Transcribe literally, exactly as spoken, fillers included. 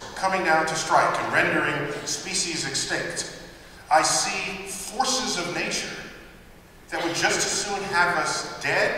coming down to strike and rendering species extinct. I see forces of nature that would just as soon have us dead